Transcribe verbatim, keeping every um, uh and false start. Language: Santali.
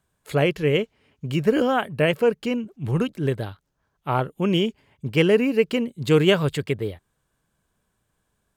ᱯᱷᱞᱟᱭᱤᱴ ᱨᱮ ᱜᱤᱫᱽᱨᱟᱹ ᱟᱜ ᱰᱟᱭᱯᱟᱨ ᱠᱤᱱ ᱵᱷᱩᱲᱩᱡ ᱞᱮᱫᱟ ᱟᱨ ᱩᱱᱤ ᱜᱮᱞᱟᱨᱤ ᱨᱮᱠᱤᱱ ᱡᱚᱨᱭᱟ ᱦᱚᱪᱚ ᱠᱮᱫᱮᱭᱟ ᱾